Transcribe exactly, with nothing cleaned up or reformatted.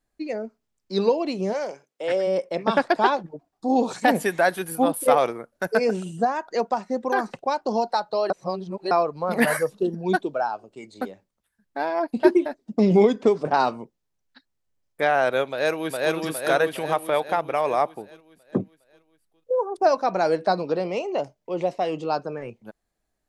Lorient. E Lorient é, é marcado por... É a cidade dos dinossauros, né? Exato. Eu passei por umas quatro rotatórias falando de dinossauro, mano, mas eu fiquei muito bravo aquele dia. Muito bravo. Caramba, era o, era o, os caras tinham um Rafael Cabral lá, pô. O Rafael Cabral, ele tá no Grêmio ainda? Ou já saiu de lá também?